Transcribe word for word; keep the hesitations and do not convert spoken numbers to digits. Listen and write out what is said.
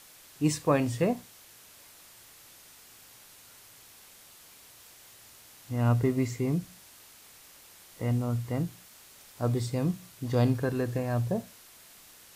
इस पॉइंट से यहाँ पे भी सेम टेन और टेन। अब इसे हम ज्वाइन कर लेते हैं यहाँ पे।